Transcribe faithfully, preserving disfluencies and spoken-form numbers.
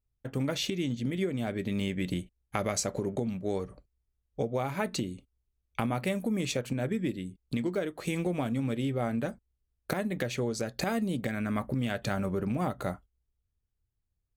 atunga shiringi miliyoni abiri n'ibiri abaasa kuruga omu bworo. Obwahati amaka enkumi ishatu na bibiri nigo gari kuhinga omwani omuri Ibanda kandi gashohoza tani igana na makumi ataano buri mwaka.